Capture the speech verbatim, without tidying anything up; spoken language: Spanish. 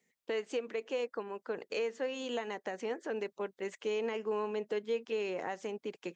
Entonces, siempre quedé como con eso y la natación son deportes que en algún momento llegué a sentir que